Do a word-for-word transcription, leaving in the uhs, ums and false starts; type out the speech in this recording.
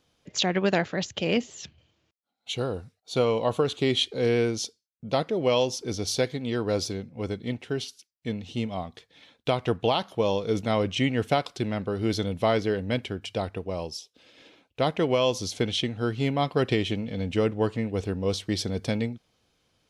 get started with our first case? Sure. So our first case is Doctor Wells is a second-year resident with an interest in Heme-Onc. Doctor Blackwell is now a junior faculty member who is an advisor and mentor to Doctor Wells. Doctor Wells is finishing her Heme-Onc rotation and enjoyed working with her most recent attending.